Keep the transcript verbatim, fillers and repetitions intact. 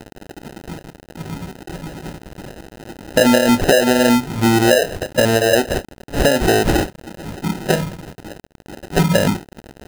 and then seven, do left and left, center, and